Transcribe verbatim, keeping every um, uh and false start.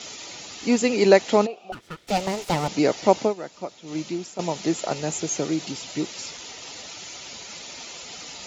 Using electronic payment, there will be a proper record to reduce some of these unnecessary disputes.